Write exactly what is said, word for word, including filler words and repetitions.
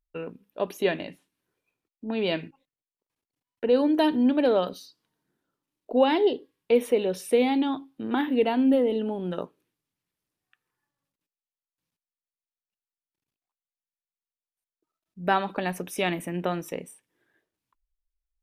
opciones. Muy bien. Pregunta número dos. ¿Cuál es el océano más grande del mundo? Vamos con las opciones entonces.